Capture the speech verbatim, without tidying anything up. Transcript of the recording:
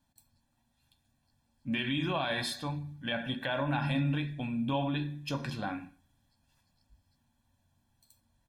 Debido a esto, le aplicaron a Henry un doble chokeslam.